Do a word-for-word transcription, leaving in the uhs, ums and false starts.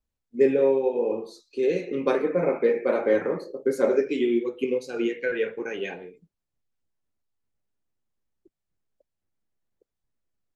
De los, ¿qué? Un parque para, pe- para perros, a pesar de que yo vivo aquí, no sabía que había por allá. ¿Eh?